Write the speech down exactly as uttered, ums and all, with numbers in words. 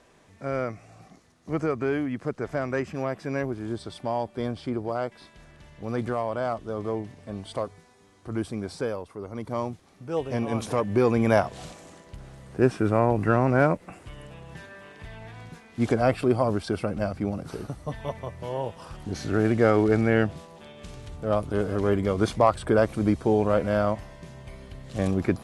Uh, what they'll do, you put the foundation wax in there, which is just a small thin sheet of wax. When they draw it out, they'll go and start producing the cells for the honeycomb building and, and start building it out. This is all drawn out. You could actually harvest this right now if you wanted to. This is ready to go in there. They're out there, they're ready to go. This box could actually be pulled right now and we could